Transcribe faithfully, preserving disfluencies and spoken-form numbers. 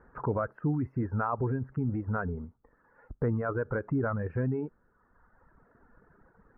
Schovať súvisí s náboženským vyznaním. Peniaze pre týrané ženy